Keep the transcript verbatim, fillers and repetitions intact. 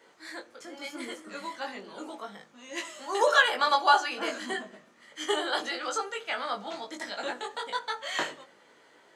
ちゃんとするんですか？動かへんの？動かへん。動かれへんママ怖すぎて。その時からママ棒持ってたから。